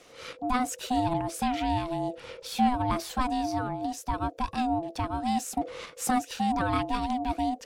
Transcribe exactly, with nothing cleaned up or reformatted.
d'inscrire le C G R I sur la soi-disant liste européenne du terrorisme s'inscrit dans la guerre hybride